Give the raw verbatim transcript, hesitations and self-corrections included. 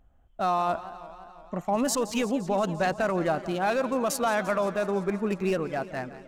Performance होती है वो बहुत बेहतर हो जाती है। अगर कोई मसला है खड़ा होता है तो वो बिल्कुल ही क्लियर हो जाता है।